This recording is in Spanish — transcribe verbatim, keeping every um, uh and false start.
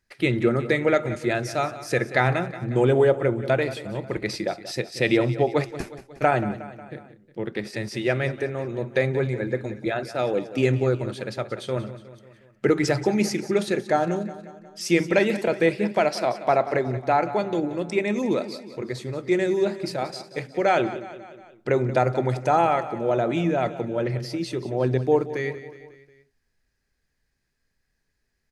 quien yo no tengo la confianza cercana, no le voy a preguntar eso, ¿no? Porque será, se, sería un poco extraño, porque sencillamente no, no tengo el nivel de confianza o el tiempo de conocer a esa persona. Pero quizás con mi círculo cercano siempre hay estrategias para, para preguntar cuando uno tiene dudas, porque si uno tiene dudas quizás es por algo. Preguntar cómo está, cómo va la vida, cómo va el ejercicio, cómo va el deporte.